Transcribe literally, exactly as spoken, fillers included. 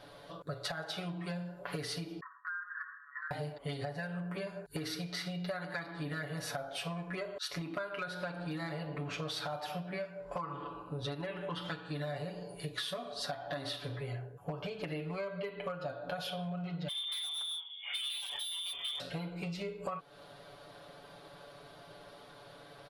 पचासी रुपया एसी है, एक हजार रुपया। एसी सीटर का किराया है सात सौ रुपया। स्लीपर क्लास का किराया है दो सौ सात रुपया और जनरल कोच का किराया है एक सौ सत्ताईस रुपया। अधिक रेलवे अपडेट और यात्रा संबंधित सब्सक्राइब कीजिए और